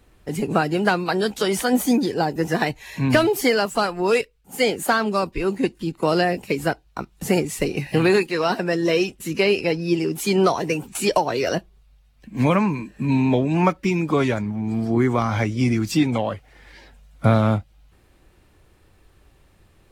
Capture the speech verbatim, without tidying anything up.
情況係點？但係問咗最新鮮熱辣嘅就係、是嗯、今次立法會星期三個表決結果咧，其實星期四俾佢嘅話，係咪你自己嘅意料之內定之外嘅咧？我諗冇乜邊個人會話係意料之內，誒、呃。